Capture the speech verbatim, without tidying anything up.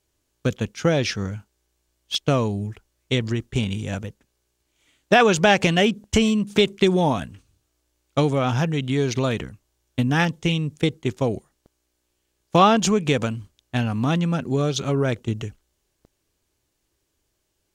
but the treasurer stole every penny of it. That was back in eighteen fifty-one, over a hundred years later. In nineteen fifty-four, funds were given and a monument was erected